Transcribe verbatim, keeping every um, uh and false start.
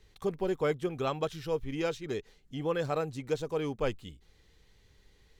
কিছুক্ষণ পরে কয়েকজন গ্রামবাসী সহ ফিরিয়া আসিলে ঈবনে হারান জিজ্ঞাসা করে উপায় কি।